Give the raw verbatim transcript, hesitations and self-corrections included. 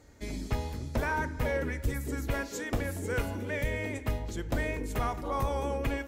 Blackberry kisses when she misses me. She pings my phone.